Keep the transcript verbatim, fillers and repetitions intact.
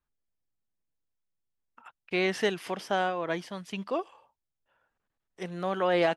¿Qué es el Forza Horizon cinco? Eh, No lo he